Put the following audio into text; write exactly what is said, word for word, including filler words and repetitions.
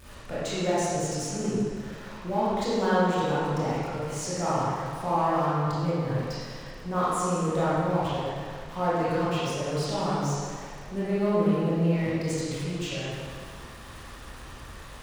but too restless to sleep, walked and lounged about the deck with a cigar, far on to midnight, not seeing the dark water, hardly conscious there were stars, living only in the near and distant future.